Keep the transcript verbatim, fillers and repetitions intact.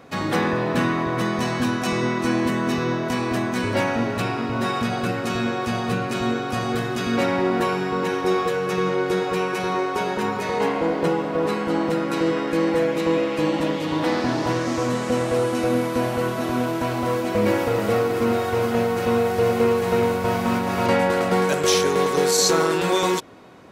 I'm sure the sun will